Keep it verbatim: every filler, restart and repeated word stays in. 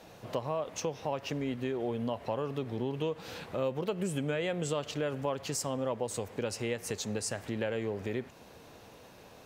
Daha çox hakim idi, oyununu aparırdı, qururdu. Burada düzdür, müəyyən müzakirələr var ki, Samir Abbasov biraz heyət seçimində səhvliklərə yol verib.